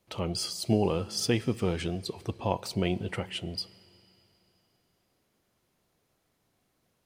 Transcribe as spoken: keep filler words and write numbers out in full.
times smaller, safer versions of the park's main attractions.